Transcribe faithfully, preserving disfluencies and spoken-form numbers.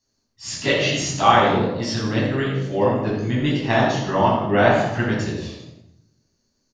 Sketchy-style is a rendering form that mimic hand-drawn graph primitive.